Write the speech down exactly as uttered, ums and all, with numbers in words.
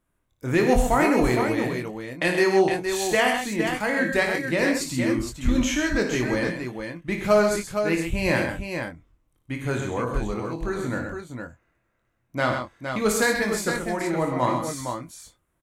they will find a way to win, and they will stack the entire deck against you to ensure that they win, because they can, because you're a political prisoner. Now, he was sentenced to forty-one months